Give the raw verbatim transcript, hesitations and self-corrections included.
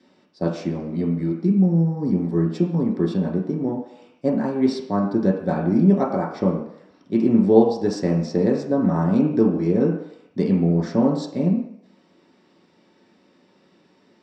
such yung, yung beauty mo, yung virtue mo, yung personality mo, and I respond to that value. Yun yung attraction. It involves the senses, the mind, the will, the emotions, and